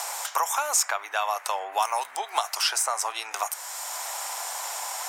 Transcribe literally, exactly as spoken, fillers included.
Procházka, vydává to One Notebook, má to šestnásť hodín dvadsať.